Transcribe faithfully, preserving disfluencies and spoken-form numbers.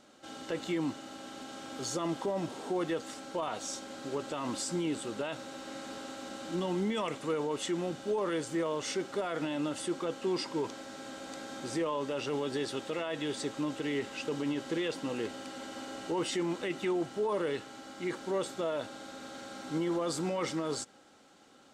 таким замком ходят в паз. Вот там снизу, да? Ну, мертвые, в общем, упоры сделал шикарные на всю катушку. Сделал даже вот здесь вот радиусик внутри, чтобы не треснули. В общем, эти упоры, их просто невозможно